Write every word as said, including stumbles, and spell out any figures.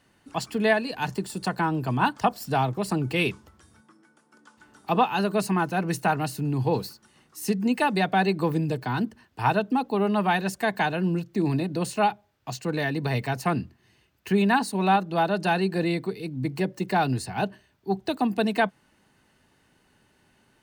अस्ट्रेलियाली आर्थिक सूचकाङ्कमा थप सुधारको सङ्केत। अब आजको समाचार विस्तारमा सुन्नुहोस्। सिडनीका व्यापारी गोविन्द कान्त भारतमा कोरोना भाइरसका कारण मृत्यु हुने दोस्रा अस्ट्रेलियाली भएका छन्। ट्रिना सोलारद्वारा जारी गरिएको एक विज्ञप्तिका अनुसार उक्त कम्पनीका